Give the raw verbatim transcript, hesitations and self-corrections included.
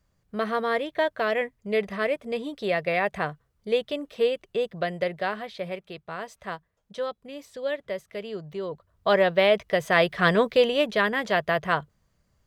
महामारी का कारण निर्धारित नहीं किया गया था, लेकिन खेत एक बंदरगाह शहर के पास था जो अपने सुअर तस्करी उद्योग और अवैध कसाईखानों के लिए जाना जाता था।